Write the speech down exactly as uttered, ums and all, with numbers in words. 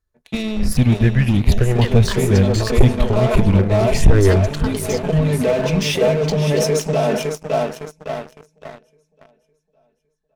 C'est le début d'une expérimentation de la musique électronique et de la musique sérielle. Que a comunidade enxerga como necessidade.